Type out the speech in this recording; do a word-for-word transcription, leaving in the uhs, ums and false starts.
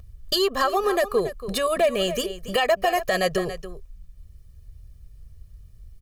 ఈ భవమునకు జూడనేది గడపల తనదు।